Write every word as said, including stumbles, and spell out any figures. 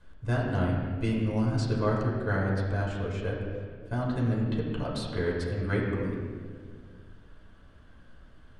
That night, being the last of Arthur Gride's bachelorship, found him in tip-top spirits and great glee.